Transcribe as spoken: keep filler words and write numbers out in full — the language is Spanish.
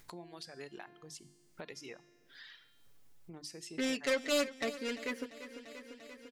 como mozzarella, algo así, parecido. No sé si... Sí, creo que aquí el queso, queso, queso, queso,